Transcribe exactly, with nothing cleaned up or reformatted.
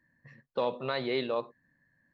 तो अपना यही लॉक